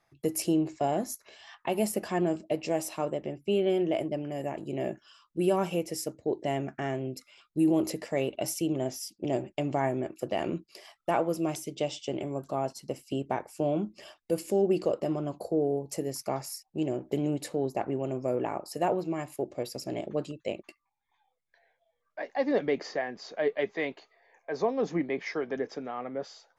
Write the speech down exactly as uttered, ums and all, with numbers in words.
the team first, I guess, to kind of address how they've been feeling, letting them know that, you know, we are here to support them and we want to create a seamless, you know, environment for them. That was my suggestion in regards to the feedback form before we got them on a call to discuss, you know, the new tools that we want to roll out. So that was my thought process on it. What do you think? I, I think that makes sense. I, I think as long as we make sure that it's anonymous,